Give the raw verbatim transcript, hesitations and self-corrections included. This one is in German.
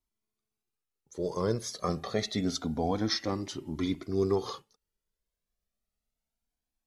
Wo einst ein prächtiges Gebäude stand, blieb nur noch